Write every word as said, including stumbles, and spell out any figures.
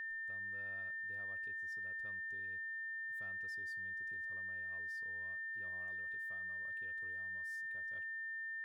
Utan det, det har varit lite sådär töntig fantasy som inte tilltalar mig alls, och jag har aldrig varit ett fan av Akira Toriyamas karaktär.